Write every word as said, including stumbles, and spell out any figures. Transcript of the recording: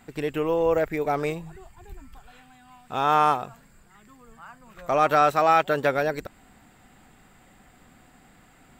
Begini dulu review kami. Ah, kalau ada salah dan jangkanya kita